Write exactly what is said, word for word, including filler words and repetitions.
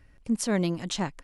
concerning a check.